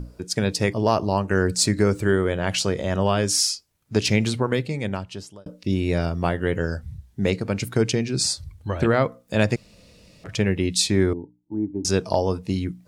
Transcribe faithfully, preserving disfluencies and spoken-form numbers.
It's going to take a lot longer to go through and actually analyze the changes we're making and not just let the uh, migrator make a bunch of code changes right. throughout. And I think opportunity to revisit all of the